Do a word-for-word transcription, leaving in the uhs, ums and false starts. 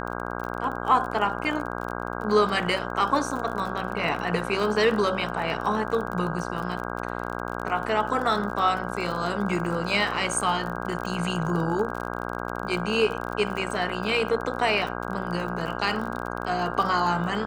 top out terakhir belum ada. Aku sempat nonton kayak ada film tapi belum yang kayak oh itu bagus banget. Terakhir aku nonton film judulnya I Saw the T V Glow. Jadi intisarinya itu tuh kayak menggambarkan uh, pengalaman